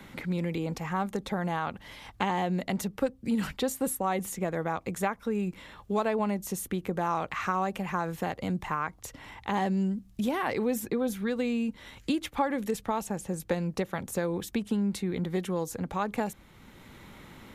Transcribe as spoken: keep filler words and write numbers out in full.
community and to have the turnout um, and to put, you know, just the slides together about exactly what I wanted to speak about, how I could have that impact. Um, yeah, it was it was really, each part of this process has been different. So speaking to individuals in a podcast